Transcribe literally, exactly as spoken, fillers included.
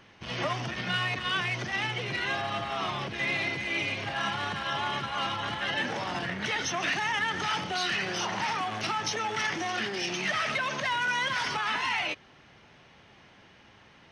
Open my eyes and you'll be gone. Get your hands off the, or I'll punch you in the, stop your